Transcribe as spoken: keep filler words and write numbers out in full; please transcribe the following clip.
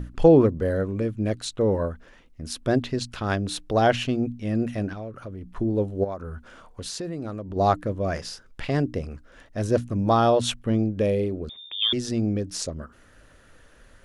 polar bear lived next door and spent his time splashing in and out of a pool of water or sitting on a block of ice, panting as if the mild spring day was blazing midsummer.